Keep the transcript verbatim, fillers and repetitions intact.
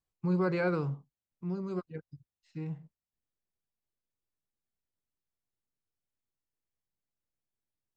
Muy variado, muy, muy variado. Sí.